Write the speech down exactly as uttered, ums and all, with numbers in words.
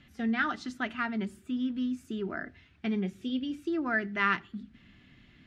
So now it's just like having a C V C word. And in a C V C word, that